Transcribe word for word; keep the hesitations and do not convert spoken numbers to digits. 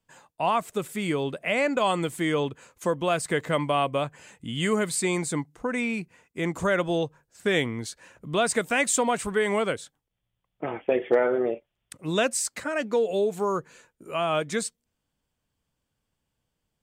off the field and on the field for Bleska Kambaba. You have seen some pretty incredible things. Bleska, thanks so much for being with us. Oh, thanks for having me. Let's kind of go over uh, just